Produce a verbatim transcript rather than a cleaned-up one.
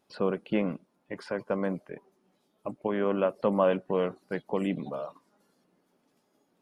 sobre quién exactamente apoyó la toma del poder de Coimbra.